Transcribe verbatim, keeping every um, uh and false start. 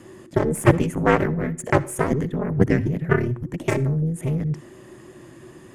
John said these latter words outside the door, whither he had hurried with the candle in his hand.